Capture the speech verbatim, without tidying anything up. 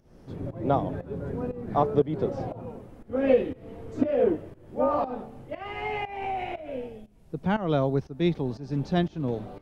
Now, after the Beatles. Three, two, one, yay! The parallel with the Beatles is intentional.